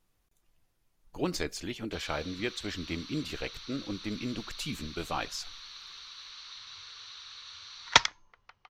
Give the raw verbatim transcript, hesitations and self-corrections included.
Grundsätzlich unterscheiden wir zwischen dem indirekten und dem induktiven Beweis.